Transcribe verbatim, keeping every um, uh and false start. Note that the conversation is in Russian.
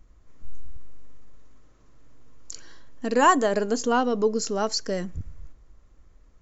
рада радослава богуславская